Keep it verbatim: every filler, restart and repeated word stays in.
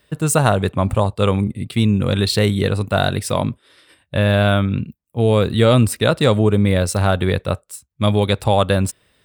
Lite så här vet man pratar om kvinnor eller tjejer och sånt där liksom. Um, och jag önskar att jag vore mer så här, du vet, att man vågar ta den